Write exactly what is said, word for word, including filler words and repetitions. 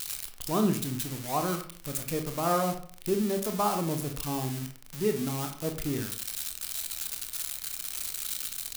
plunged into the water, but the capybara, hidden at the bottom of the pond, did not appear.